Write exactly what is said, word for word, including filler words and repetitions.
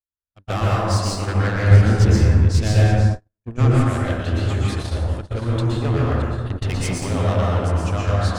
Adonis seemed reprehensive and said, "Do not fret to teach yourself, but go into the yard and take some oil out of the jars.